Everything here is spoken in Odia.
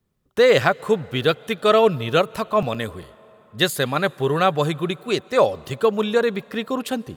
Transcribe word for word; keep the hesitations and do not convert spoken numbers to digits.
ତେ ଏହା ଖୁବ୍ ବିରକ୍ତିକର ଓ ନିରର୍ଥକ ମନେହୁଏ ଯେ ସେମାନେ ପୁରୁଣା ବହିଗୁଡ଼ିକୁ ଏତେ ଅଧିକ ମୂଲ୍ୟରେ ବିକ୍ରି କରୁଛନ୍ତି।